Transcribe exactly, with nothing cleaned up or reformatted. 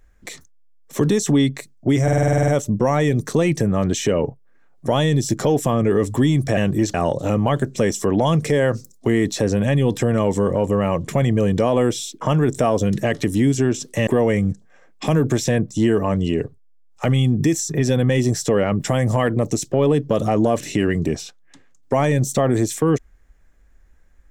For this week, we have Brian Clayton on the show. Brian is the co-founder of GreenPan Israel, a marketplace for lawn care, which has an annual turnover of around twenty million dollars, one hundred thousand active users, and growing one hundred percent year on year. I mean, this is an amazing story. I'm trying hard not to spoil it, but I loved hearing this. Brian started his first